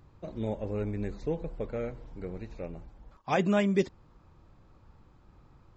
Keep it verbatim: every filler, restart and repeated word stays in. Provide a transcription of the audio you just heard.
Но о временных сроках пока говорить рано. Aydın ayın